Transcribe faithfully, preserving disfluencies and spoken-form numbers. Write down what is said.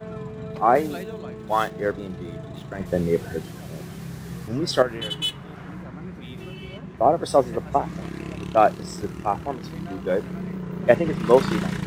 I want Airbnb to strengthen neighborhoods. When we started Airbnb, we thought of ourselves as a platform. We thought this is a platform, it's going to do good. I think it's mostly